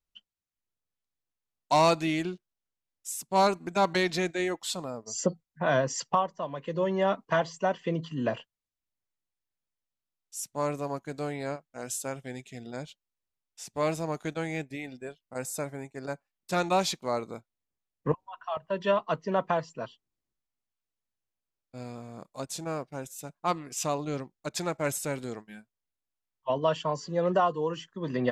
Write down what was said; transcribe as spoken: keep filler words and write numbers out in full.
A değil. Spar bir daha B C D'yi okusana abi. Sp he, Sparta, Makedonya, Persler, Fenikililer. Sparta, Makedonya, Persler, Fenikeliler. Sparta, Makedonya değildir. Persler, Fenikeliler. Bir tane daha şık vardı. Roma, Kartaca, Atina, Persler. Ee, Atina, Persler. Abi sallıyorum. Atina, Persler diyorum ya. Vallahi şansın yanında doğru şıkkı bildin.